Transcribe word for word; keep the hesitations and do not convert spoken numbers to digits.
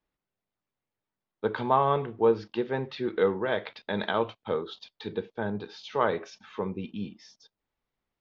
The command was given to erect an outpost to defend strikes from the east.